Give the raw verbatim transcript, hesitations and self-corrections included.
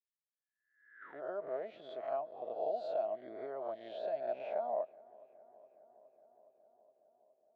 Reverberations account for the full sound you hear when you sing in the shower.